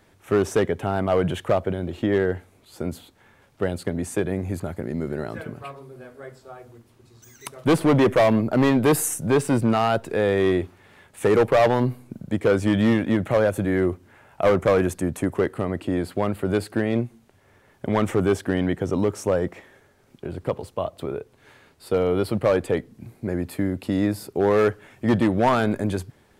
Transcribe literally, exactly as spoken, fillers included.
For the sake of time, I would just crop it into here. Since Brant's going to be sitting, he's not going to be moving around too much. Is that a problem with that right side? Which is this would be a problem. I mean, this this is not a fatal problem because you'd you'd probably have to do. I would probably just do two quick chroma keys, one for this green, and one for this green because it looks like there's a couple spots with it. So this would probably take maybe two keys, or you could do one and just